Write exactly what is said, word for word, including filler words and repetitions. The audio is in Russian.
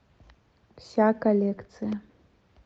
вся коллекция